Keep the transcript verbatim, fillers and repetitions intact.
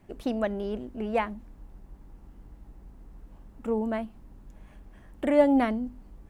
พิมพ์วันนี้หรือยังรู้ไหมเรื่องนั้น